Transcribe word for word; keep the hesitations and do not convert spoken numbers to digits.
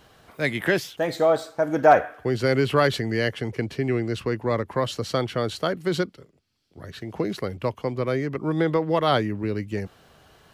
Thank you, Chris. Thanks, guys. Have a good day. Queensland is racing. The action continuing this week right across the Sunshine State. Visit racing queensland dot com dot a u. But remember, what are you really gambling?